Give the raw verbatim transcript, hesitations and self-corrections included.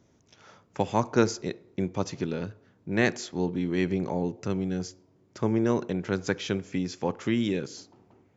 for hawkers in particular Nets will be waiving all terminus terminal and transaction fees for three years